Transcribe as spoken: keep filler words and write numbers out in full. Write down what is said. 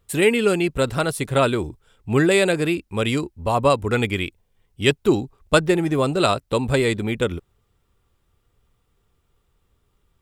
శ్రేణిలోని ప్రధాన శిఖరాలు ముళ్ళయ్యనగిరి మరియు బాబా బుడనగిరి, ఎత్తు పద్దెనిమిది వందల తొంభై ఐదు మీటర్లు.